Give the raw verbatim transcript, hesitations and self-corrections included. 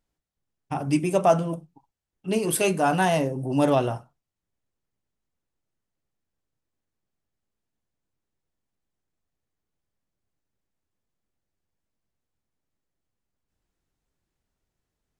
हाँ दीपिका पादुकोण। नहीं, उसका एक गाना है घूमर वाला।